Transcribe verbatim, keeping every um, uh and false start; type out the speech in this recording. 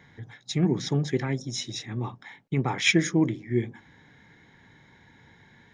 请汝松随他一起前往，并把诗书礼乐